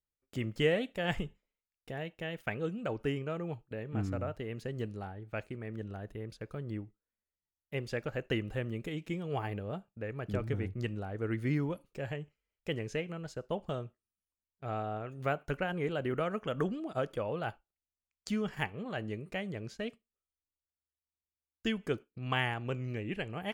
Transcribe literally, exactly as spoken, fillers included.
kiềm chế cái cái cái phản ứng đầu tiên đó, đúng không? Để mà ừ. sau đó thì em sẽ nhìn lại, và khi mà em nhìn lại thì em sẽ có nhiều, em sẽ có thể tìm thêm những cái ý kiến ở ngoài nữa để mà cho đúng cái rồi. Việc nhìn lại và review á, cái cái nhận xét đó nó sẽ tốt hơn. À, và thực ra anh nghĩ là điều đó rất là đúng ở chỗ là chưa hẳn là những cái nhận xét tiêu cực mà mình nghĩ rằng nó ác